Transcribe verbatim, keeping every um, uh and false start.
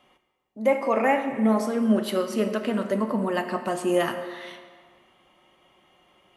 De correr no soy mucho, siento que no tengo como la capacidad.